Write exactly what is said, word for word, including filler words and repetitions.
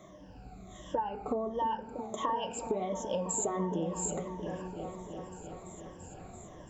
Freicola, Thai Express and Sandisk.